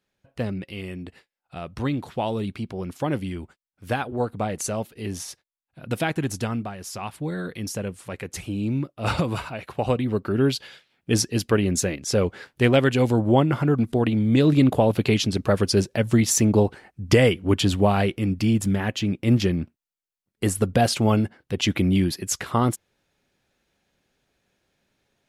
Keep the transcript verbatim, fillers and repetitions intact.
them and uh, bring quality people in front of you, that work by itself is uh, the fact that it's done by a software instead of like a team of high quality recruiters is is pretty insane. So they leverage over one hundred forty million qualifications and preferences every single day, which is why Indeed's matching engine is the best one that you can use. It's constant.